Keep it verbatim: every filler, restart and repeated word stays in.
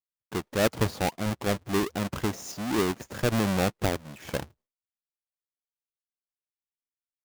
que quatre sont incomplets, imprécis et extrêmement tardifs.